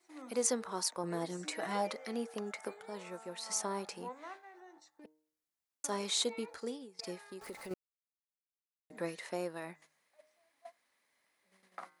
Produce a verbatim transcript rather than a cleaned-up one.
It is impossible, madam, to add anything to the pleasure of your society. I should be pleased if you could confer a great favor.